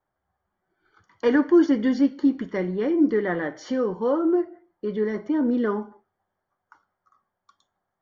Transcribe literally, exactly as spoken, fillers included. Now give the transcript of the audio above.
Elle oppose les deux équipes italiennes de la Lazio Rome et de l'Inter Milan.